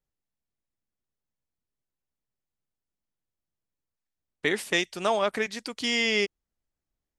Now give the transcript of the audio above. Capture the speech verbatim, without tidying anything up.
Perfeito. Não, eu acredito que